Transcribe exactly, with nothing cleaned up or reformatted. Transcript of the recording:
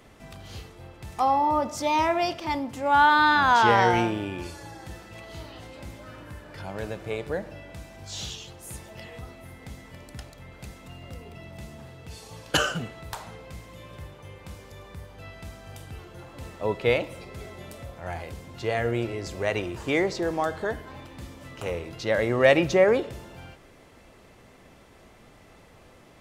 Oh, Jerry can draw. Jerry. Cover the paper. Okay. All right. Jerry is ready. Here's your marker. Okay, Jerry, you ready, Jerry?